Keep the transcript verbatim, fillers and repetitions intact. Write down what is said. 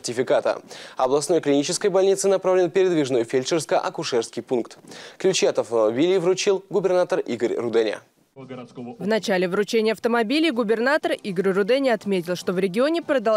сертификата. Областной клинической больнице направлен передвижной фельдшерско-акушерский пункт. Ключи от автомобилей вручил губернатор Игорь Руденя. В начале вручения автомобилей губернатор Игорь Руденя отметил, что в регионе продолжается